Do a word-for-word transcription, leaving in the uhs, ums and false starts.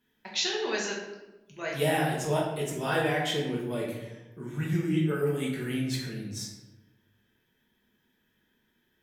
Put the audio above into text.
Action? Was it like Yeah, it's li it's live action with, like, really early green screens.